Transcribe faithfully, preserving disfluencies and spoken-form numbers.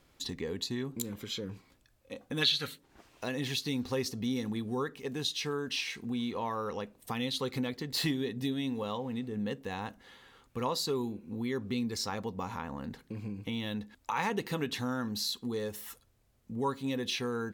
to go to. Yeah, for sure. And that's just a, an interesting place to be in. We work at this church. We are like financially connected to it doing well. We need to admit that. But also we're being discipled by Highland. Mm-hmm. And I had to come to terms with working at a church